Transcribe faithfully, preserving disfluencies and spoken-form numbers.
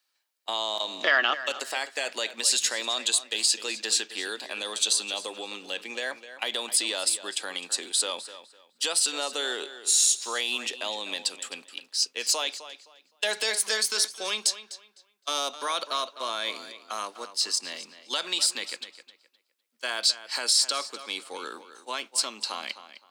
Um, Fair enough. But the fact that, like, Missus Tremont just basically disappeared and there was just another woman living there, I don't see us returning to. So, just another strange element of Twin Peaks. It's like, there, there's there's this point uh, brought up by, uh, what's his name? Lemony Snicket, that has stuck with me for quite some time.